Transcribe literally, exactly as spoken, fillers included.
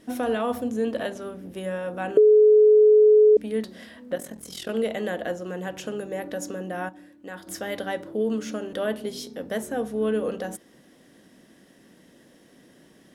verlaufen sind. Also wir waren gespielt. Das hat sich schon geändert. Also man hat schon gemerkt, dass man da nach zwei, drei Proben schon deutlich besser wurde und dass